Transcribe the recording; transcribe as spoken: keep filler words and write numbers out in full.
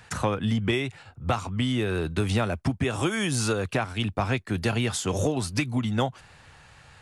Libé, Barbie devient la poupée ruse, car il paraît que derrière ce rose dégoulinant,